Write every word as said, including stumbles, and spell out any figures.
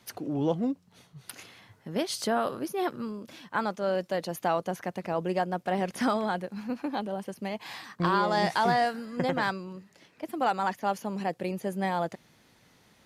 úlohu? Vieš čo, vysne, áno, to, to je častá otázka, taká obligátna pre hercov, Adela sa smeje, ale, ale nemám, keď som bola malá, chcela som hrať princezne, ale tak